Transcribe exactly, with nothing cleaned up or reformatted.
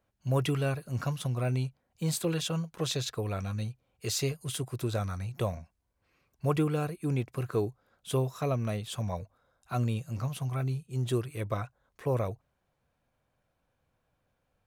मडुलार ओंखाम संग्रानि इनस्टलेशन प्रसेसखौ लानानै एसे उसु-खुथु जानानै दं। मडुलार इउनिटफोरखौ ज' खालामनाय समाव आंनि ओंखाम संग्रानि इनजुर एबा फ्ल'रआव